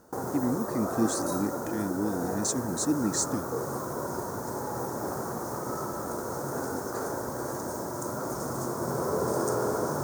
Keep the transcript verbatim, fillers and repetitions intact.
If you're looking closely at the wall, and sort of suddenly stop.